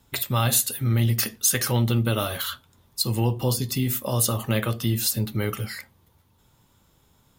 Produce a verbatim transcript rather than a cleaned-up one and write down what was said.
liegt meist im Millisekundenbereich, sowohl positiv als auch negativ sind möglich.